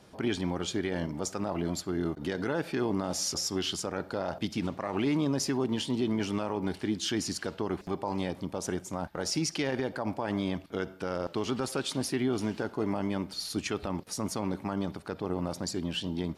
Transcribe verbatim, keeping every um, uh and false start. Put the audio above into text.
По-прежнему расширяем, восстанавливаем свою географию. У нас свыше сорока пяти направлений на сегодняшний день международных, тридцать шесть из которых выполняют непосредственно российские авиакомпании. Это тоже достаточно серьезный такой момент с учетом санкционных моментов, которые у нас на сегодняшний день